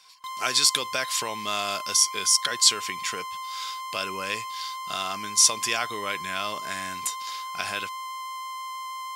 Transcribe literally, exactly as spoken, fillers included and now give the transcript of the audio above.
I just got back from uh, a, a kite surfing trip, by the way. Uh, I'm in Santiago right now, and I had a